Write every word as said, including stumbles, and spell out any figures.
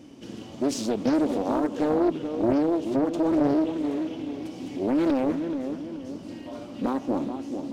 This is a beautiful hard code, real four twenty-eight, Reno, Mach one.